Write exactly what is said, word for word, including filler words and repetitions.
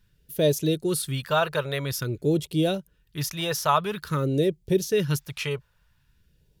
फैसले को स्वीकार करने में संकोच किया, इसलिए साबिर खान ने फिर से हस्तक्षेप